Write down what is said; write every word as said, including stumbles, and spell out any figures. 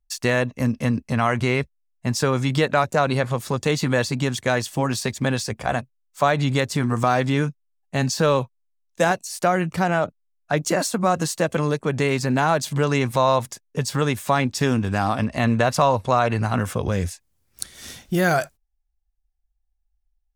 instead in, in, in our game. And so if you get knocked out, you have a flotation vest, it gives guys four to six minutes to kind of find you, get you, and revive you. And so that started kind of, I just about to step into liquid days, and now it's really evolved. It's really fine tuned now. And, and that's all applied in the hundred foot wave. Yeah.